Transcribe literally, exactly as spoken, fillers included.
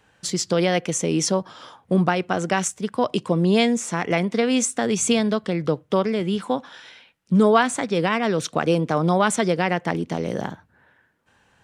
su historia de que se hizo un bypass gástrico y comienza la entrevista diciendo que el doctor le dijo: no vas a llegar a los cuarenta o no vas a llegar a tal y tal edad.